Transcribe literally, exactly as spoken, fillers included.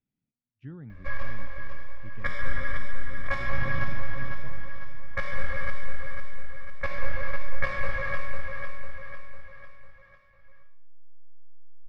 During his playing career, he gained connections with United States and the soccer.